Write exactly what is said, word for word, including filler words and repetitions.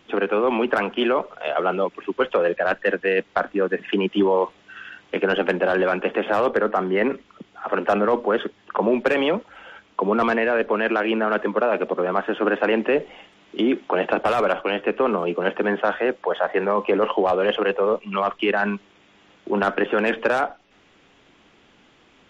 sobre todo muy tranquilo, eh, hablando, por supuesto, del carácter de partido definitivo eh, que nos enfrentará el Levante este sábado, pero también afrontándolo pues como un premio, como una manera de poner la guinda a una temporada que por lo demás es sobresaliente, y con estas palabras, con este tono y con este mensaje, pues haciendo que los jugadores, sobre todo, no adquieran una presión extra